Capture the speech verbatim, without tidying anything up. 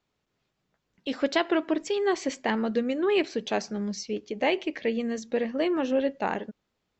І хоча пропорційна система домінує в сучасному світі, деякі країни зберегли мажоритарну.